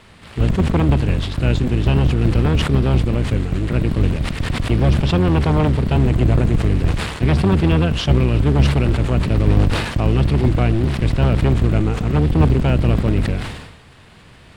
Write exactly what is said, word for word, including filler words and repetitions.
Les vuit quaranta-tres, està sintonitzant el setanta-dos coma dos de l'F M, en Ràdio Calella. I vos passant una nota molt important d'aquí de Ràdio Calella. Aquesta matinada, sobre les dues quaranta-quatre de la nit, el nostre company, que estava fent programa, ha rebut una trucada telefònica.